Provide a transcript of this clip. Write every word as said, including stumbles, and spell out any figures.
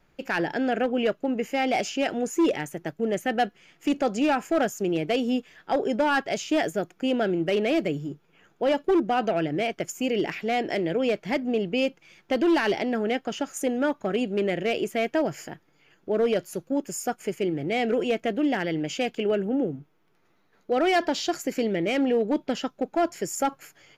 على أن الرجل يقوم بفعل أشياء مسيئة ستكون سبب في تضييع فرص من يديه أو إضاعة أشياء ذات قيمة من بين يديه. ويقول بعض علماء تفسير الأحلام أن رؤية هدم البيت تدل على أن هناك شخص ما قريب من الرائي سيتوفى، ورؤية سقوط السقف في المنام رؤية تدل على المشاكل والهموم، ورؤية الشخص في المنام لوجود تشققات في السقف